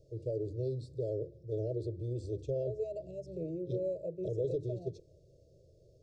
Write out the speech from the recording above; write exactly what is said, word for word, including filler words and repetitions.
He tried his needs. Uh, then I was abused as a child. I was going to ask you, you yeah, were abused I was as a abused child.